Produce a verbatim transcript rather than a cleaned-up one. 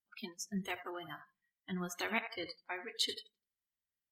Hopkins and Deborah Winger, and was directed by Richard